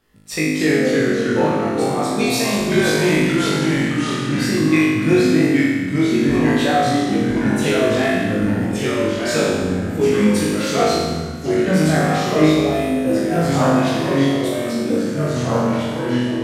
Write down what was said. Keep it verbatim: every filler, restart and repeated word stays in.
take care of partners. We've seen good men, we've seen good men get put on child support and take advantage of them. So for you to trust, it doesn't matter how faithful I am, it doesn't matter how much